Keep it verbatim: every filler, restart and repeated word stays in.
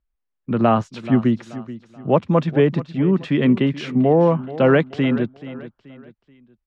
in the last few weeks. What motivated you to engage more directly in the